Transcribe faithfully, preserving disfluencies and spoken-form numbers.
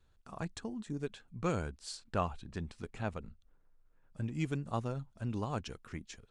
I told you that birds darted into the cavern, and even other and larger creatures.